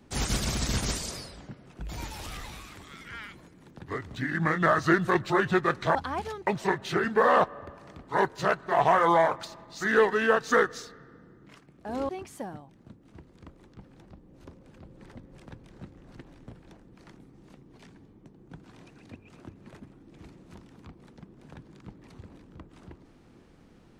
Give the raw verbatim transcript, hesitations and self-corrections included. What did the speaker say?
The demon has infiltrated the co I don't... council chamber! Protect the hierarchs! Seal the exits! Oh, I think so.